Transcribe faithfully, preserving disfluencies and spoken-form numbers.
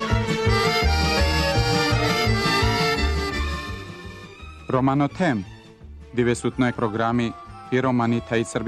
Romano Tem, devesuto noi programi i romani tai